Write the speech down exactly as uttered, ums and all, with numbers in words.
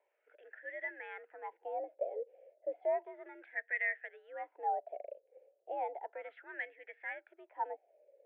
included a man from Afghanistan who served as an interpreter for the U S military, and a British woman who decided to become a